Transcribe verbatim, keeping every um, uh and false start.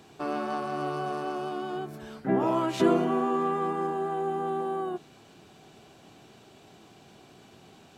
Wash over.